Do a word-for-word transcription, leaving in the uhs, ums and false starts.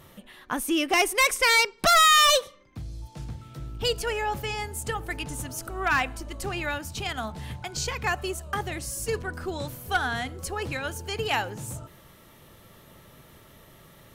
I'll see you guys next time. Bye! Hey Toy Hero fans, don't forget to subscribe to the Toy Heroes channel and check out these other super cool, fun Toy Heroes videos.